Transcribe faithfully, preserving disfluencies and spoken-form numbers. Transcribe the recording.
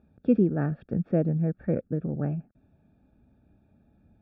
Kitty laughed and said in her pert little way,